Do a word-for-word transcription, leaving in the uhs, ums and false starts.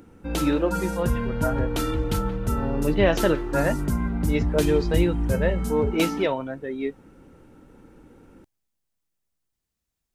Europe भी बहुत छोटा है। अ, मुझे ऐसा लगता है कि इसका जो सही उत्तर है वो एशिया होना चाहिए।